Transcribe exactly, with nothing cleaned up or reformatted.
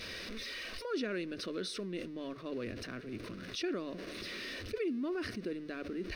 ماجرای متاورس رو معمارها باید طراحی کنن. چرا؟ ببینید ما وقتی داریم درباره